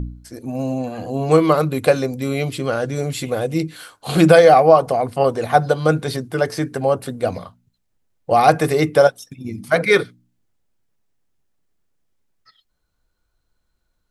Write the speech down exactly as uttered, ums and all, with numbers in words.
ومهم عنده يكلم دي ويمشي مع دي ويمشي مع دي ويضيع وقته على الفاضي لحد ما انت شلت لك ست مواد في الجامعة وقعدت تعيد ثلاث سنين، فاكر؟